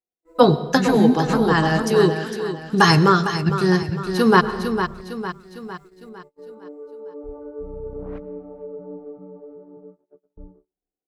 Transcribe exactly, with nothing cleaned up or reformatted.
懂，但是我帮他买了就买嘛，反正就买就买就买就买就买就买。